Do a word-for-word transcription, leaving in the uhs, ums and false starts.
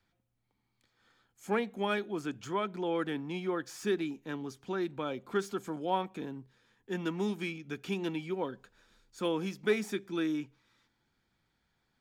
Frank White was a drug lord in New York City and was played by Christopher Walken in the movie The King of New York. So he's basically